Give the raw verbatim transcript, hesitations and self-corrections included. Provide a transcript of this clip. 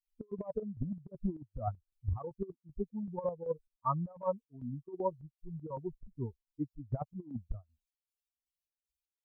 উত্তরবাটন দ্বীপ জাতীয় উদ্যান ভারতের উপকূল বরাবর আন্দামান ও নিকোবর দ্বীপপুঞ্জে অবস্থিত একটি জাতীয় উদ্যান।